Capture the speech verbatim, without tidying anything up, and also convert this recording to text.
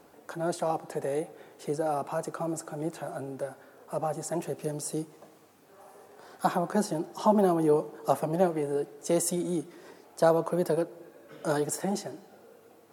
Knirschop today. He's an Apache Commons committer and uh, Apache Sentry P M C. I have a question. How many of you are familiar with J C E, Java Creator uh, extension?